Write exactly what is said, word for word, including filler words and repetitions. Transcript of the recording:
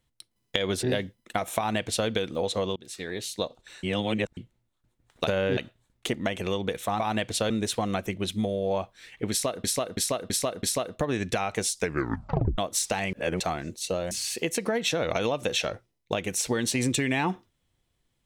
It was yeah. a, a fun episode, but also a little bit serious. Like, you know, like, uh, like keep making it a little bit fun. Fun episode. And this one, I think, was more. It was slightly, slightly, slightly, slightly, slightly probably the darkest. They were not staying at a tone. So it's, it's a great show. I love that show. Like it's we're in season two now.